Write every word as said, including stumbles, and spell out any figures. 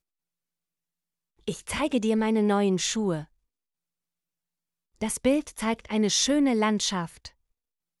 Ich zeige dir meine neuen Schuhe. Das Bild zeigt eine schöne Landschaft.